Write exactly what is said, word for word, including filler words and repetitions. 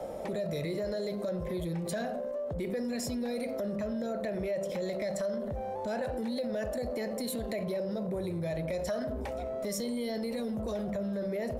कुरा धेरैजनाले कन्फ्युज हुन्छ। दिपेन्द्र सिंह ऐरी अन्ठाउन्नवटा म्याच खेलेका छन् तर उनले मात्र तेत्तीसवटा गेममा बोलिङ गरेका छन्, त्यसैले यहाँनिर उनको अन्ठाउन्न म्याच